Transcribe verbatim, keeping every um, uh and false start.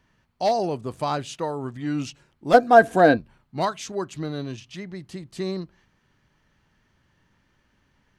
all of the five-star reviews. Let my friend Mark Schwartzman and his G B T team